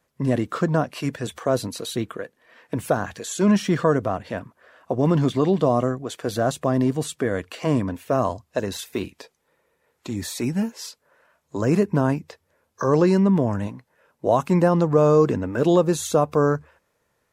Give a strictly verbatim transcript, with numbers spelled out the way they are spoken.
and yet he could not keep his presence a secret. In fact, as soon as she heard about him, a woman whose little daughter was possessed by an evil spirit came and fell at his feet. Do you see this? Late at night, early in the morning, walking down the road in the middle of his supper,